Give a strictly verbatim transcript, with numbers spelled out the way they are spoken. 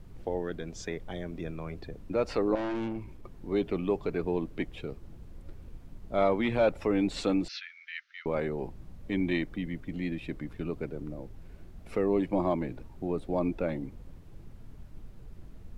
forward and say, I am the anointed? That's a wrong way to look at the whole picture. Uh, we had, for instance, in the P Y O, in the P V P leadership, if you look at them now, Feroz Mohammed, who was one time